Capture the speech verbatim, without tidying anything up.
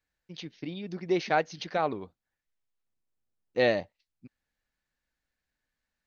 sentir frio do que deixar de sentir calor. É.